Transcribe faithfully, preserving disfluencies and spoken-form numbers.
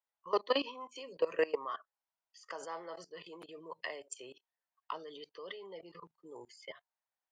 Готуй гінців до Рима, – сказав навздогін йому Ецій, але Літорій не відгукнувся.